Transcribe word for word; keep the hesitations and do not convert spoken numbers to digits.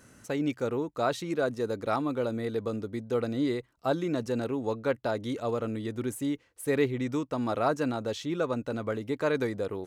ಸೈನಿಕರು ಕಾಶೀರಾಜ್ಯದ ಗ್ರಾಮಗಳ ಮೇಲೆ ಬಂದು ಬಿದ್ದೊಡನೆಯೇ ಅಲ್ಲಿನ ಜನರು ಒಗ್ಗಟ್ಟಾಗಿ ಅವರನ್ನು ಎದುರಿಸಿ ಸೆರೆಹಿಡಿದು ತಮ್ಮ ರಾಜನಾದ ಶೀಲವಂತನ ಬಳಿಗೆ ಕರೆದೊಯ್ದರು.